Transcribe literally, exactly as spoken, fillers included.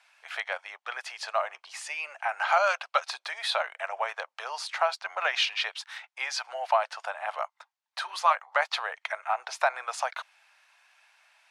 We figure the ability to not only be seen and heard, but to do so in a way that builds trust in relationships is more vital than ever. Tools like rhetoric and understanding the psychology